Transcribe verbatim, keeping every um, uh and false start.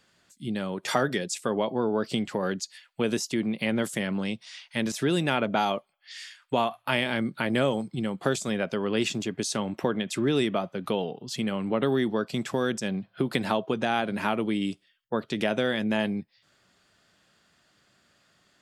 you know, targets for what we're working towards with a student and their family. And it's really not about, well, I, I'm, I know, you know, personally that the relationship is so important. It's really about the goals, you know, and what are we working towards and who can help with that and how do we work together? And then